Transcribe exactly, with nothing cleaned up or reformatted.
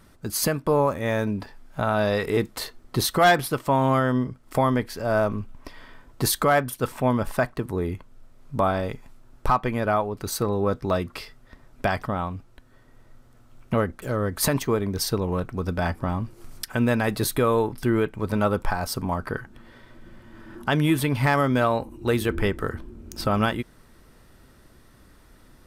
It's simple, and uh, it describes the form form ex, um, describes the form effectively by popping it out with the silhouette-like background, or or accentuating the silhouette with a background. And then I just go through it with another passive marker. I'm using Hammermill laser paper, so I'm not